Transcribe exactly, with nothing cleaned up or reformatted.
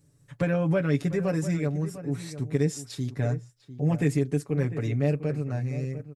Pero bueno, ¿y qué te parece, digamos, uf, tú que eres chica, cómo te sientes con el primer personaje